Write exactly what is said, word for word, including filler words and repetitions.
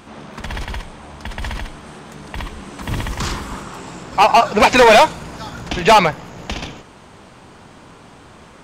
ذبحت الاول ها في الجامعة.